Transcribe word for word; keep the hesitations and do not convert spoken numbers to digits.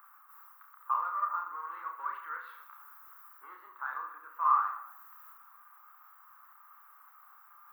however unruly or boisterous, he is entitled to defy.